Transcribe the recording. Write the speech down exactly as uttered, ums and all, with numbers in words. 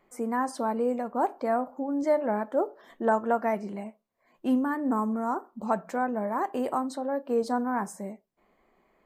চিনা ছোৱালীৰ লগত তেওঁৰ সোণ যেন ল'ৰাটোক লগ লগাই দিলে। ইমান নম্ৰ ভদ্ৰ ল'ৰা এই অঞ্চলৰ কেইজনৰ আছে।